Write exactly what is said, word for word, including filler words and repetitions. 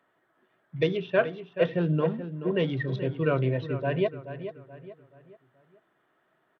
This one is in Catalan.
Bellisearch és el nom d'una llicenciatura universitària